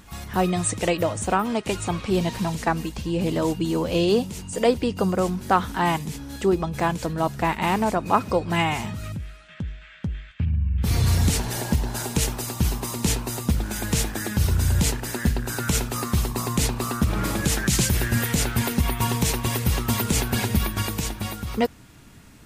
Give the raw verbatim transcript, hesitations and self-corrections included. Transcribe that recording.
ហើយនឹងសេចក្តីដកស្រង់នៃកិច្ចសម្ភាសន៍នៅក្នុងកម្មវិធី Hello វី អូ เอ ស្តីពីគម្រោងតោះអានជួយបង្កើនទម្លាប់ការអានរបស់កុមារ